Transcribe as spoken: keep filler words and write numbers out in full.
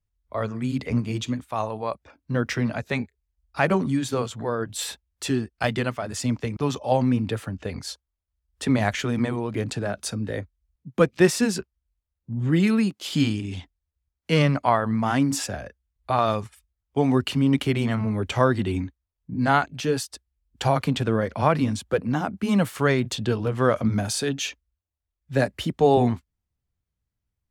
our lead engagement follow-up, nurturing. I think I don't use those words to identify the same thing. Those all mean different things to me, actually. Maybe we'll get into that someday. But this is really key in our mindset of when we're communicating and when we're targeting, not just talking to the right audience, but not being afraid to deliver a message that people